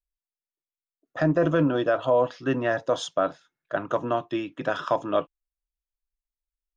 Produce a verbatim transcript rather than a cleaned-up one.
Penderfynwyd ar holl luniau'r dosbarth gan gofnodi gyda chofnod.